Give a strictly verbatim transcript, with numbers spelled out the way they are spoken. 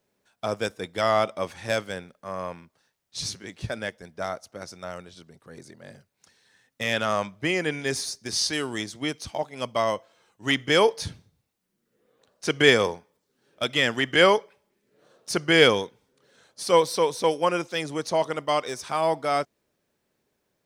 uh, that the God of heaven, um, just been connecting dots, Pastor Nyron, this has been crazy, man. And um, being in this, this series, we're talking about rebuilt to build. Again, rebuilt to build. So, so, so one of the things we're talking about is how God